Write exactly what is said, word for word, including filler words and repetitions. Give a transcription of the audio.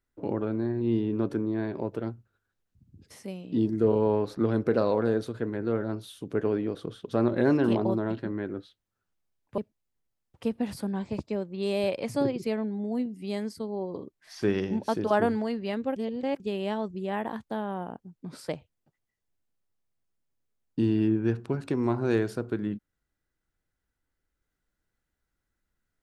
órdenes y no tenía otra. Y Sí, los, los emperadores de esos gemelos eran súper odiosos. O sea, no, eran qué hermanos, no eran odio. gemelos. Qué, qué personajes que odié. Esos hicieron muy bien su... Sí, mu- sí, Actuaron sí. muy bien porque le llegué a odiar hasta, no sé. Y después, ¿qué más de esa película?